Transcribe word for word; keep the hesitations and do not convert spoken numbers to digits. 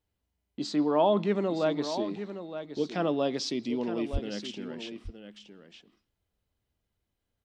You see, we're all given a legacy. See, all given a legacy. What kind of legacy do you what want to leave for the next generation? For the next generation?